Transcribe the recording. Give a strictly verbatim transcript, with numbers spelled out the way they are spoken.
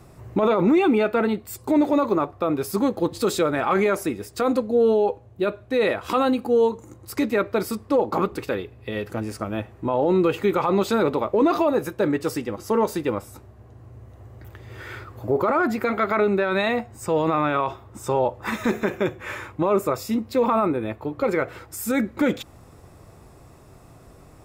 まあだからむやみやたらに突っ込んでこなくなったんで、すごいこっちとしてはね、上げやすいです。ちゃんとこう、やって、鼻にこう、つけてやったりすると、ガブッときたり、えー、って感じですかね。まあ温度低いか反応してないかどうか。お腹はね、絶対めっちゃ空いてます。それは空いてます。ここからは時間かかるんだよね。そうなのよ。そう。マルスは慎重派なんでね、こっから時間、すっごい、